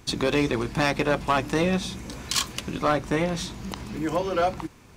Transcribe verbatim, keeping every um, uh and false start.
It's a good either we pack it up like this, put it like this. When you hold it up,